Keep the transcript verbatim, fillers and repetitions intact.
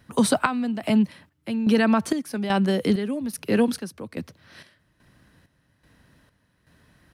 Och så använda en, en grammatik som vi hade i det romiska, romska språket.